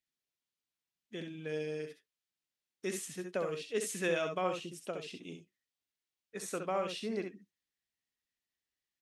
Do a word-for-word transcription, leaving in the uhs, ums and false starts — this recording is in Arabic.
ال اس ستة وعشرين اس أربعة وعشرين ستة وعشرين ايه اس أربعة وعشرين ال...